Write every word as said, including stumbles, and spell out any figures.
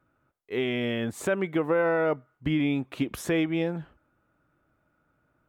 and Sammy Guevara beating Kip Sabian.